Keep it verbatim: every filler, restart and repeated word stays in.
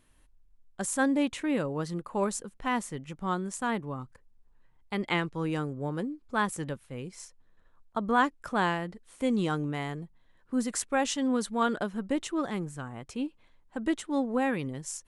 A Sunday trio was in course of passage upon the sidewalk. An ample young woman, placid of face, a black-clad, thin young man, whose expression was one of habitual anxiety, habitual wariness,